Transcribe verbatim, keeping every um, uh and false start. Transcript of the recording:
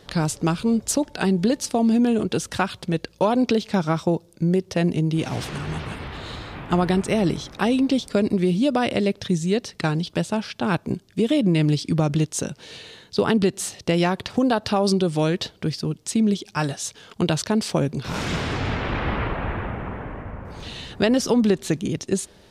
Podcast machen, zuckt ein Blitz vom Himmel und es kracht mit ordentlich Karacho mitten in die Aufnahme rein. Aber ganz ehrlich, eigentlich könnten wir hierbei elektrisiert gar nicht besser starten. Wir reden nämlich über Blitze. So ein Blitz, der jagt hunderttausende Volt durch so ziemlich alles. Und das kann Folgen haben. Wenn es um Blitze geht, ist